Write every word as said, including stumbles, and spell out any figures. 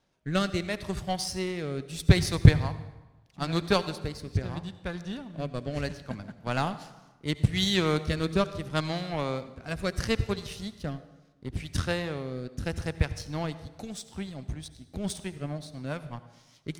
l'un des maîtres français euh, du space opéra, un auteur de space opéra. Tu avais dit de ne pas le dire. Mais... Ah bah bon, on l'a dit quand même. Voilà. Et puis, euh, qui est un auteur qui est vraiment euh, à la fois très prolifique et puis très, euh, très, très pertinent et qui construit en plus, qui construit vraiment son œuvre et